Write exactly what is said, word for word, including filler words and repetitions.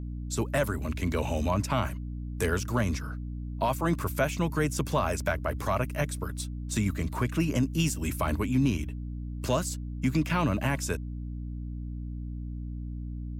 so everyone can go home on time. There's Grainger, offering professional-grade supplies backed by product experts so you can quickly and easily find what you need. Plus, you can count on access.